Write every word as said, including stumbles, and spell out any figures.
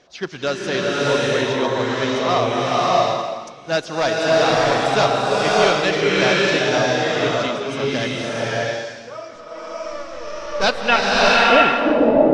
Scripture does say that the Lord will raise you up on the wings of. That's right. So, if you have an issue with that, take it up with Jesus, okay? That's not...